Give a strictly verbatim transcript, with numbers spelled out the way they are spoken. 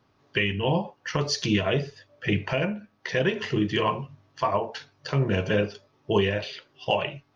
Beuno, Trotsgiaeth, Peipen, Cerrig Llwydion, Ffawt, Tangnefedd, Hwyell, Hoe.